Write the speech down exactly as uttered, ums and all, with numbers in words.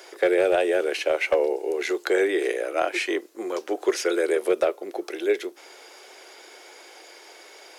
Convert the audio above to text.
care era iarăși așa o, o jucărie, era, și mă bucur să le revăd acum cu prilejul.